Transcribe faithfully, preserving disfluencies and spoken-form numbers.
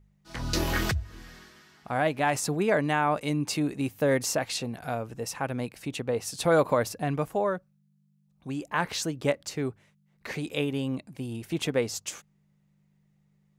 All right, guys, so we are now into the third section of this How to Make Future-Based tutorial course. And before we actually get to creating the future-based